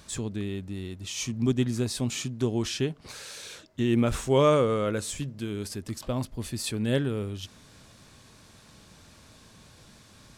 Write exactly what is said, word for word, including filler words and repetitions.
sur des, des, des chutes, modélisations de chutes de rochers. Et ma foi, euh, à la suite de cette expérience professionnelle, euh,